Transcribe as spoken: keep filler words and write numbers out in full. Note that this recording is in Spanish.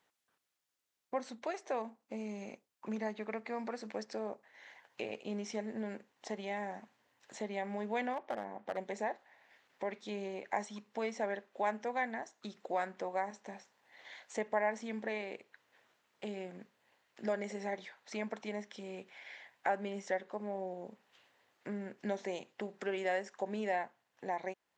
Por supuesto, eh, mira, yo creo que un presupuesto eh, inicial mm, sería, sería muy bueno para, para empezar, porque así puedes saber cuánto ganas y cuánto gastas. Separar siempre eh, lo necesario. Siempre tienes que administrar como, mm, no sé, tu prioridad es comida, la renta.